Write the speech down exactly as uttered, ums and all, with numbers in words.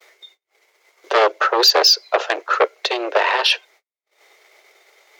The process of encrypting the hash